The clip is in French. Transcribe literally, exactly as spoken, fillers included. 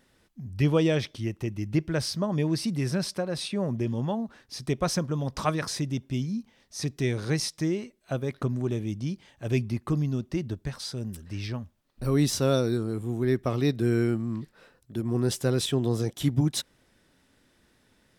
Des voyages qui étaient des déplacements, mais aussi des installations, des moments. C'était pas simplement traverser des pays, c'était rester avec, comme vous l'avez dit, avec des communautés de personnes, des gens. Ah oui, ça, euh, vous voulez parler de, de mon installation dans un kibbutz.